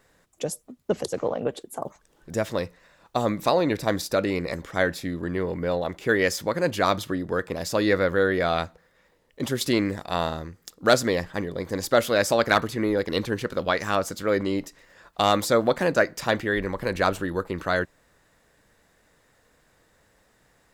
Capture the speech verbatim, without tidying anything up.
just the physical language itself. Definitely. Um, following your time studying and prior to Renewal Mill, I'm curious, what kind of jobs were you working? I saw you have a very uh, interesting um, resume on your LinkedIn, especially I saw like an opportunity, like an internship at the White House. That's really neat. Um, so what kind of like, time period and what kind of jobs were you working prior?